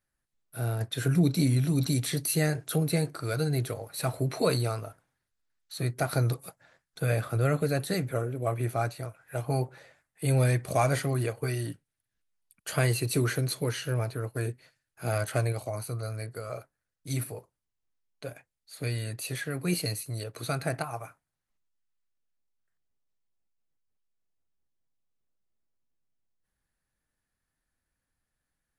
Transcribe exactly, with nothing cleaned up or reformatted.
呃，就是陆地与陆地之间中间隔的那种像湖泊一样的，所以大很多，对，很多人会在这边儿玩皮划艇，然后因为滑的时候也会穿一些救生措施嘛，就是会呃穿那个黄色的那个衣服，对，所以其实危险性也不算太大吧。